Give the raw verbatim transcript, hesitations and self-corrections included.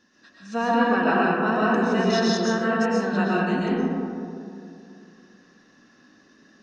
Va arribar a ocupar diversos càrrecs en el gabinet.